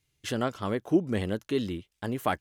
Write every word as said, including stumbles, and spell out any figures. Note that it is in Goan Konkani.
शिक्षणाक हांवें खूब मेहनत केल्ली आनी फाट